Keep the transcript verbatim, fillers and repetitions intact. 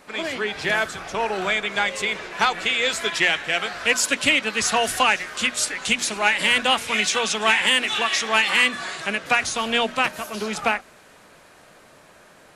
Three jabs in total, landing nineteen. How key is the jab, Kevin? It's the key to this whole fight. It keeps it keeps the right hand off. When he throws the right hand, it blocks the right hand, and it backs O'Neal back up onto his back.